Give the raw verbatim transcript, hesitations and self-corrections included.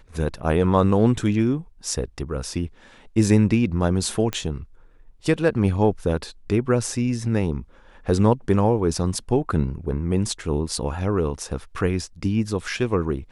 "That I am unknown to you," said De Bracy, "is indeed my misfortune. Yet let me hope that De Bracy's name has not been always unspoken when minstrels or heralds have praised deeds of chivalry